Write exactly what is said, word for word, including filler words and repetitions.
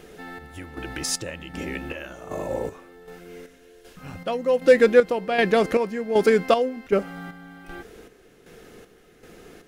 You wouldn't be standing here now. Don't go thinking you're so bad just cause you was in soldier.